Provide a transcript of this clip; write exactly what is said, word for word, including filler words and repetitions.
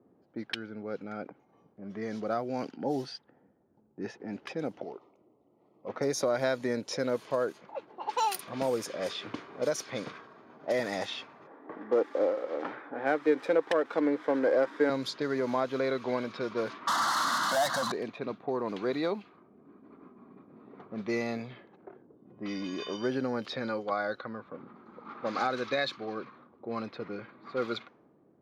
speakers and whatnot. And then what I want most, this antenna port. Okay, so I have the antenna part. I'm always ashy. Oh, that's paint and ash. But uh, I have the antenna part coming from the F M stereo modulator going into the back of the antenna port on the radio. And then the original antenna wire coming from, from out of the dashboard going into the service